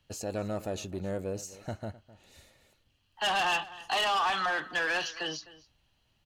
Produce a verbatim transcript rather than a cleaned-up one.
I said I don't know if I should be nervous. I know I'm nervous because